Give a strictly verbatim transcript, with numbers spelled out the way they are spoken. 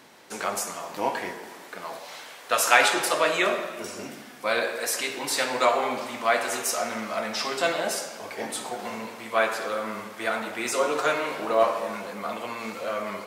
im Ganzen haben. Okay. Genau. Das reicht uns aber hier, mhm. weil es geht uns ja nur darum, wie breit der Sitz an, dem, an den Schultern ist, okay. um zu gucken, wie weit ähm, wir an die B-Säule können oder in, im anderen ähm,